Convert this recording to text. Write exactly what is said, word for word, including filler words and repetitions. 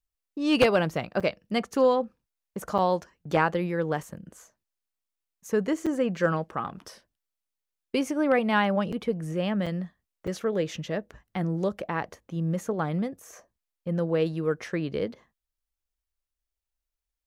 You get what I'm saying. Okay, next tool is called Gather Your Lessons. So this is a journal prompt. Basically, right now, I want you to examine this relationship and look at the misalignments in the way you were treated